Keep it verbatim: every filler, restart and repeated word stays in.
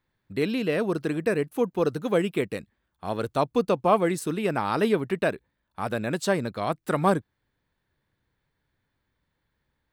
டெல்லில ஒருத்தர்கிட்ட red fort போறதுக்கு வழி கேட்டேன், அவரு தப்பு தப்பா வழி சொல்லி என்ன அலைய விட்டுட்டாரு, அத நனைச்சா எனக்கு ஆத்திரமா இருக்கு.